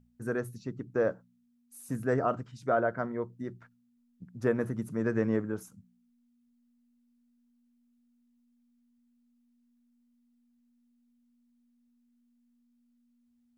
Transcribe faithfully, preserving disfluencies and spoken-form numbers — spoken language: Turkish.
resti çekip de sizle artık hiçbir alakam yok deyip cennete gitmeyi de deneyebilirsin.